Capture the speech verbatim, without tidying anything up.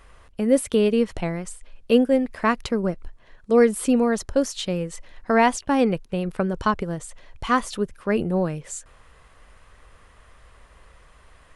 In this gaiety of Paris, England cracked her whip. Lord Seymour's postchaise, harassed by a nickname from the populace, passed with great noise.